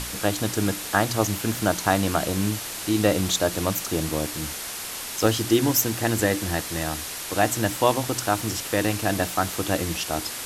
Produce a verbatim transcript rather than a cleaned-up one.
rechnete mit eintausendfünfhundert TeilnehmerInnen, die in der Innenstadt demonstrieren wollten. Solche Demos sind keine Seltenheit mehr. Bereits in der Vorwoche trafen sich Querdenker in der Frankfurter Innenstadt.